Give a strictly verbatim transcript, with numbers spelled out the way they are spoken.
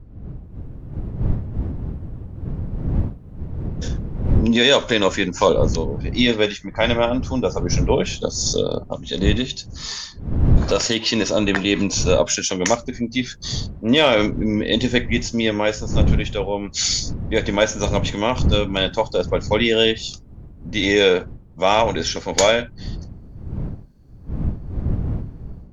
Ja, ja, Pläne auf jeden Fall. Also Ehe werde ich mir keine mehr antun, das habe ich schon durch, das äh, habe ich erledigt. Das Häkchen ist an dem Lebensabschnitt schon gemacht, definitiv. Ja, im im Endeffekt geht es mir meistens natürlich darum, ja, die meisten Sachen habe ich gemacht. Äh, Meine Tochter ist bald volljährig, die Ehe war und ist schon vorbei.